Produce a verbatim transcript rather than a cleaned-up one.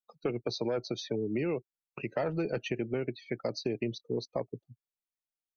который посылается всему миру при каждой очередной ратификации Римского статута.